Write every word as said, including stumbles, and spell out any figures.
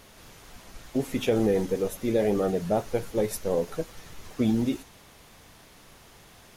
Ufficialmente lo stile rimane Butterfly Stroke, quindi